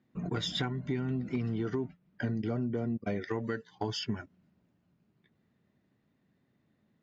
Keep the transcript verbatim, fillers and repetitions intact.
Was championed in Europe and London by Robert Hausmann.